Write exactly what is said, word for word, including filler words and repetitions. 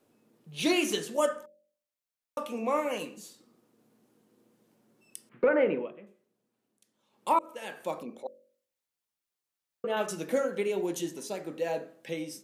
Jesus, what fucking minds? But anyway, off that fucking part. Now to the current video, which is the Psycho Dad Pays